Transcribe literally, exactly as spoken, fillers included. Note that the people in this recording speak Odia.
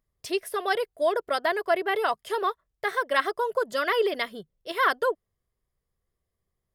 ଠିକ୍ ସମୟରେ କୋଡ୍ ପ୍ରଦାନ କରିବାରେ ଅକ୍ଷମ, ତାହା ଗ୍ରାହକଙ୍କୁ ଜଣାଇଲେ ନାହିଁ, ଏହା ଆଦୌ